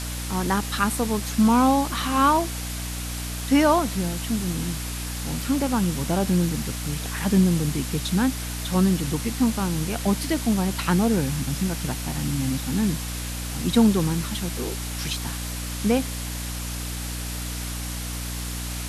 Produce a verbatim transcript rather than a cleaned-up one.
어, not possible tomorrow. How? 돼요. 돼요. 충분히. 뭐 상대방이 못 알아듣는 분도 있고 알아듣는 분도 있겠지만 저는 이제 높이 평가하는 게 어찌됐건 간에 단어를 한번 생각해 봤다라는 면에서는 어, 이 정도만 하셔도 굿이다. 근데